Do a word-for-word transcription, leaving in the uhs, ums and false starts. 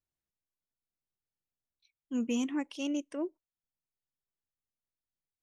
Bien, Joaquín, ¿y tú?